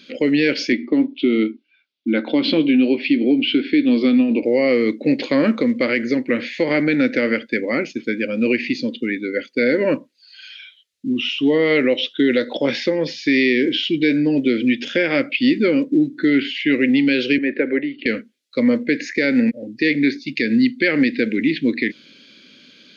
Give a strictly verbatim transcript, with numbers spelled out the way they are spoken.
Première, c'est quand euh, la croissance du neurofibrome se fait dans un endroit euh, contraint, comme par exemple un foramen intervertébral, c'est-à-dire un orifice entre les deux vertèbres, ou soit lorsque la croissance est soudainement devenue très rapide, ou que sur une imagerie métabolique, comme un P E T scan, on diagnostique un hypermétabolisme auquel